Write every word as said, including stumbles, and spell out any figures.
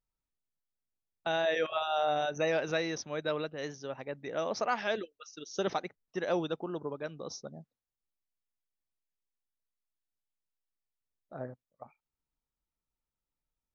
ايوه، زي زي اسمه ايه ده، ولاد عز والحاجات دي. هو صراحه حلو، بس بتصرف عليه كتير قوي، ده كله بروباجندا اصلا يعني. ايوه صراحه.